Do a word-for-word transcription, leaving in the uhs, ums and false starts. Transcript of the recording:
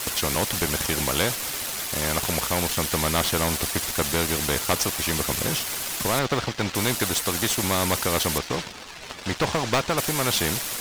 שונות במחיר מלא. אנחנו מכרנו שם את המנה שלנו, את הפיקטיקת ברגר ב-אחת עשרה תשעים וחמש. כמובן אני נותן לכם את הנתונים כדי שתרגישו מה, מה קרה שם בסוף. מתוך ארבעת אלפים אנשים,